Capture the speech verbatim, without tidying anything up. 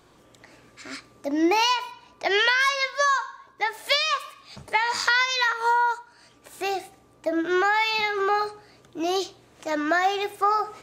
The myth, the metaphor, the fifth, the higher, the fifth, the metaphor, the metaphor.